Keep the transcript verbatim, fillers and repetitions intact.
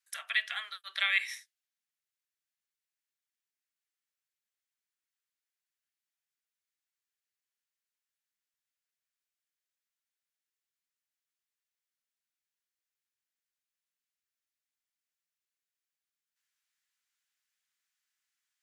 Está apretando otra vez.